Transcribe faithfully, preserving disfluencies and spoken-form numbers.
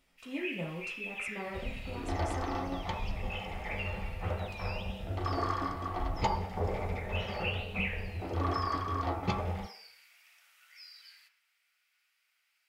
Do you know T X Meredith? He asked her suddenly.